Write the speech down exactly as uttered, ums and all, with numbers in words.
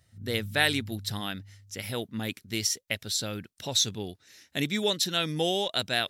their valuable time to help make this episode possible. And if you want to know more about